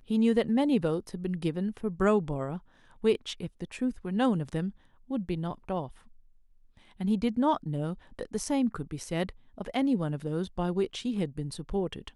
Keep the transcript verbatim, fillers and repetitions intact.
He knew that many votes had been given for Browborough, which, if the truth were known of them, would be knocked off. And he did not know that the same could be said of any one of those by which he had been supported.